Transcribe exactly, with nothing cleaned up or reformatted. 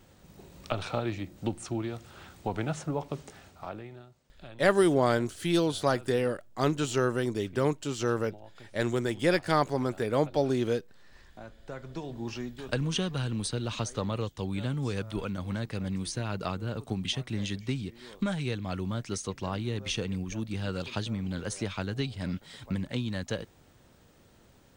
الخارجي ضد سوريا وبنفس الوقت علينا. Everyone feels like they're undeserving, they don't deserve it, and when they get a compliment, they don't believe it. المجابهة المسلحة استمرت طويلا ويبدو أن هناك من يساعد أعدائكم بشكل جدي. ما هي المعلومات الاستطلاعية بشأن وجود هذا الحجم من الأسلحة لديهم؟ من أين تأتي؟